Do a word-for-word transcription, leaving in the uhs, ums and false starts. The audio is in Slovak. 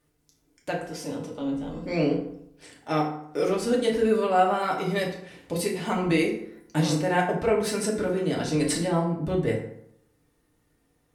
Tak to si na to pamätám. Mm. A rozhodně to vyvolává i hned pocit hanby a mm. že teda opravdu jsem se provinila, že něco dělám blbě.